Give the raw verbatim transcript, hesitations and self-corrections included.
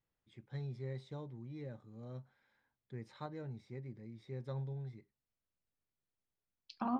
去喷一些消毒液和对擦掉你鞋底的一些脏东西。哦，